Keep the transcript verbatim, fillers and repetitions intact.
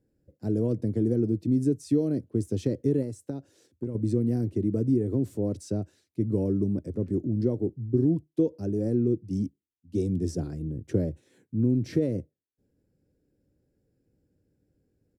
alle volte anche a livello di ottimizzazione, questa c'è e resta, però bisogna anche ribadire con forza che Gollum è proprio un gioco brutto a livello di game design, cioè non c'è